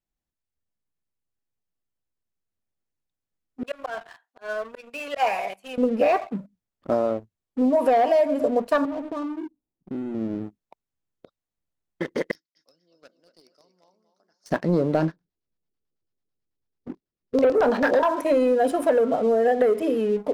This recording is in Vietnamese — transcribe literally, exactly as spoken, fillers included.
Nhưng mà, ờ, mình đi lẻ thì mình ghép. Ờ. Mình mua vé lên ví dụ một trăm, hai trăm. Ừm. Xã nhiều không ta? Nếu mà Hạ Long thì nói chung phần lớn mọi người ra đấy thì cũng